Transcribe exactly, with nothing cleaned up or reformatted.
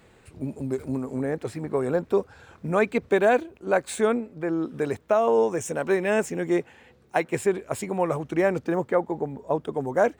un, un, un evento sísmico violento, no hay que esperar la acción del, del Estado, de Senapred ni nada, sino que hay que ser, así como las autoridades nos tenemos que autoconvocar,